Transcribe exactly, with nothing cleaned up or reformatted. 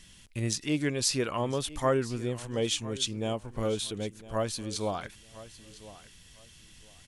In his eagerness he had almost parted with the information which he now proposed to make the price of his life.